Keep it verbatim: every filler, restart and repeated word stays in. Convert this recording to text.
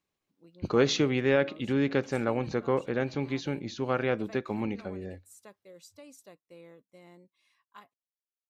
Kohesio bideak irudikatzen laguntzeko erantzukizun izugarria dute komunikabideek.